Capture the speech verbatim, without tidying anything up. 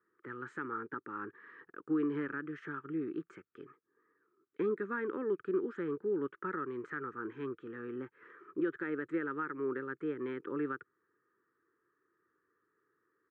suhtella samaan tapaan kuin herra de Charlie itsekin. Enkö vain ollutkin usein kuullut paronin sanovan henkilöille, jotka eivät vielä varmuudella tienneet, olivat